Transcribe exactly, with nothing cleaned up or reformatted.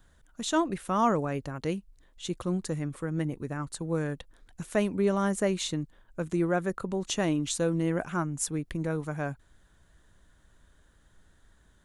"I shan't be far away, Daddy." She clung to him for a minute without a word, a faint realisation of the irrevocable change so near at hand sweeping over her.